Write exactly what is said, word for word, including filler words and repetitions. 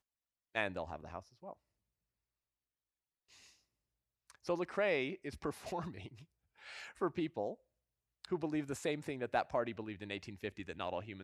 And they'll have the house as well. So Lecrae is performing for people who believe the same thing that that party believed in eighteen fifty, that not all humans